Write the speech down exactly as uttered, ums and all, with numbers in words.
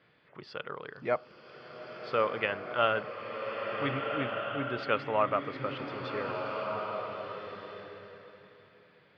we said earlier. Yep. So again, uh, we've, we've, we've discussed a lot about the special teams here.